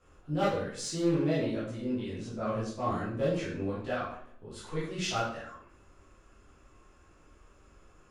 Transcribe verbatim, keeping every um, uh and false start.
Another, seeing many of the Indians about his barn, ventured and looked out, but was quickly shot down.